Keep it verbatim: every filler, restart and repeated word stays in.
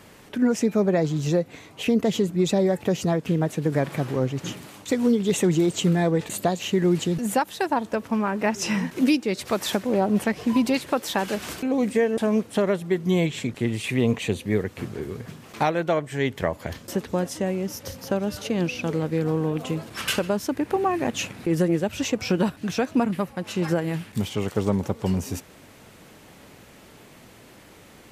Trudno sobie wyobrazić, że święta się zbliżają, a ktoś nawet nie ma co do garka włożyć. Szczególnie gdzie są dzieci małe, starsi ludzie. Zawsze warto pomagać, widzieć potrzebujących i widzieć potrzeby. Ludzie są coraz biedniejsi, kiedyś większe zbiórki były, ale dobrze i trochę. Sytuacja jest coraz cięższa dla wielu ludzi. Trzeba sobie pomagać. Jedzenie zawsze się przyda. Grzech marnować jedzenie. Myślę, że każdemu ten pomysł jest